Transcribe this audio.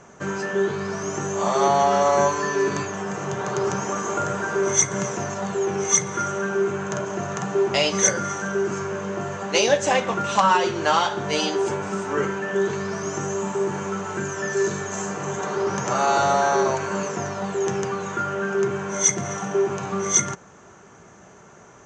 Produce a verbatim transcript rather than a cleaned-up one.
Um, Anchor. Name a type of pie not named for fruit. Um,